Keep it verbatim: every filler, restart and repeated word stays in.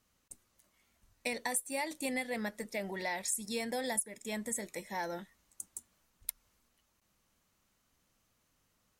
El hastial tiene remate triangular, siguiendo las vertientes del tejado.